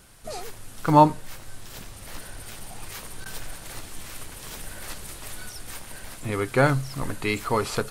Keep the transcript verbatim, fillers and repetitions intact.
Come on. Here we go. Got my decoy set